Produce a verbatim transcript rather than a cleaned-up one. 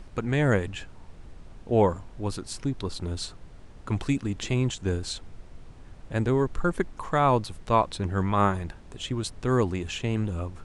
But marriage, or was it sleeplessness, completely changed this, and there were perfect crowds of thoughts in her mind that she was thoroughly ashamed of.